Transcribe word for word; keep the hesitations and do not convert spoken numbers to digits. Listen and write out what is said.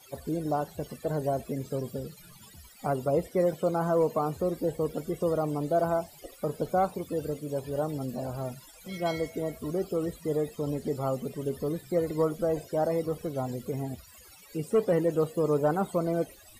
और तीन लाख सतहत्तर हज़ार तीन सौ रुपये। आज बाईस कैरेट सोना है वो पाँच सौ रुपये सौ प्रति सौ ग्राम मंदा रहा और पचास रुपये प्रति दस ग्राम मंदा रहा। जान लेते हैं टुडे चौबीस कैरेट सोने के भाव। तो टुडे चौबीस कैरेट गोल्ड प्राइस क्या रहे दोस्तों जान लेते हैं। इससे पहले दोस्तों रोजाना सोने में